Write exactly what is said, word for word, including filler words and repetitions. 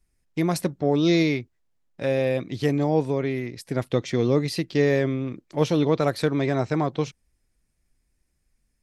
είμαστε πολύ ε, γενναιόδοροι στην αυτοαξιολόγηση και ε, όσο λιγότερα ξέρουμε για ένα θέμα, τόσο